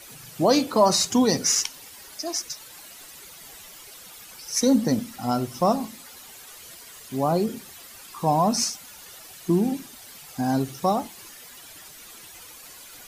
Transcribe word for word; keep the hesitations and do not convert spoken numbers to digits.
Y cos two x, just same thing, alpha y cos two alpha